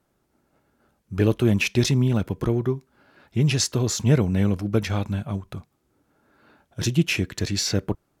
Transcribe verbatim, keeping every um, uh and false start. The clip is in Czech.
Bylo to jen čtyři míle po proudu, jenže z toho směru nejelo vůbec žádné auto. Řidiči, kteří se pod